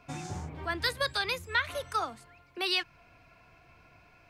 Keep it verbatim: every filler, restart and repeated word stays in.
¡Cuántos botones mágicos! Me llevo...